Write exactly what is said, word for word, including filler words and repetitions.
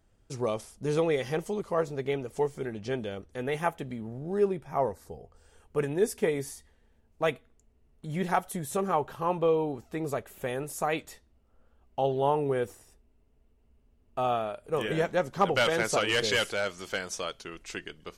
is rough. There's only a handful of cards in the game that forfeit an agenda, and they have to be really powerful. But in this case, like, you'd have to somehow combo things like Fan Sight along with Uh, no, yeah. you, have, you have to combo Fan Sight. You actually this. have to have the Fan Sight to trigger it